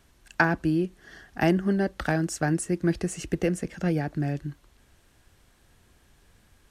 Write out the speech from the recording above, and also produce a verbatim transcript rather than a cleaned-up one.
A B hundertdreiundzwanzig möchte sich bitte im Sekretariat melden.